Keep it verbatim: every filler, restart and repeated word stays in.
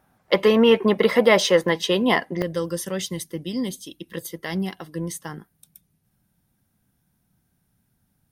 Это имеет непреходящее значение для долгосрочной стабильности и процветания Афганистана.